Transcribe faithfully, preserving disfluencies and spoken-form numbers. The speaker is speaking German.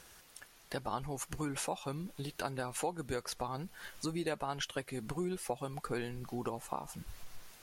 Der Bahnhof Brühl-Vochem liegt an der Vorgebirgsbahn sowie der Bahnstrecke Brühl-Vochem–Köln–Godorf Hafen.